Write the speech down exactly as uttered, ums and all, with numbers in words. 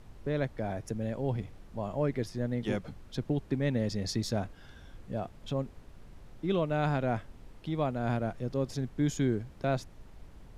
pelkää, että se menee ohi, vaan oikeasti se, niin kuin, se putti menee siihen sisään. Ja se on ilo nähdä, kiva nähdä ja toivottavasti pysyy tästä